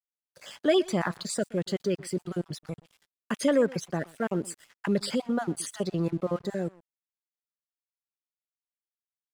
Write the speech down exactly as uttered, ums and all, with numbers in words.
Later, after supper at her digs in Bloomsbury, I tell her a bit about France and my ten months studying in Bordeaux.